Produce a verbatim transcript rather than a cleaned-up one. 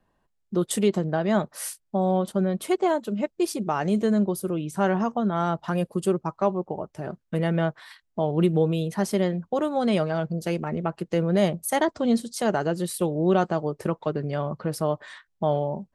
노출이 된다면, 어, 저는 최대한 좀 햇빛이 많이 드는 곳으로 이사를 하거나 방의 구조를 바꿔볼 것 같아요. 왜냐면, 어, 우리 몸이 사실은 호르몬의 영향을 굉장히 많이 받기 때문에 세라토닌 수치가 낮아질수록 우울하다고 들었거든요. 그래서, 어,